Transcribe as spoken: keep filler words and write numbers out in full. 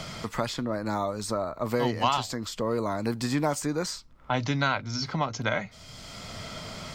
depression right now is a, a very oh, wow. interesting storyline. Did you not see this? I did not. Does this come out today?